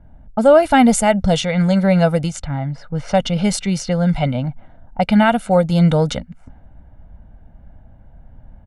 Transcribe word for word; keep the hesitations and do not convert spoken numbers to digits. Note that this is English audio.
Although I find a sad pleasure in lingering over these times, with such a history still impending, I cannot afford the indulgence.